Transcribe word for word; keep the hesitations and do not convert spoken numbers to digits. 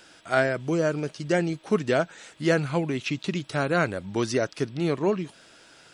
ئایا بۆ یارمەتیدانی کوردە یان هەوڵێکی تری تارانە بۆ زیادکردنی ڕۆڵی